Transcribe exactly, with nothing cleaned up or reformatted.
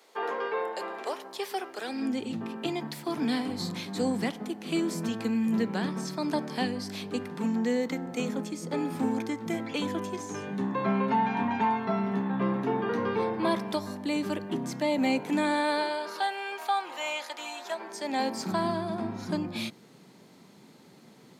Het bordje verbrandde ik in het fornuis. Zo werd ik heel stiekem de baas van dat huis. Ik boende de tegeltjes en voerde de egeltjes. Maar toch bleef er iets bij mij knagen vanwege die Jansen uit Schagen.